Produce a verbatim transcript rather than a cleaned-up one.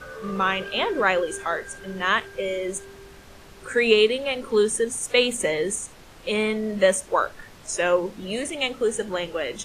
mine and Riley's hearts, and that is creating inclusive spaces in this work. So using inclusive language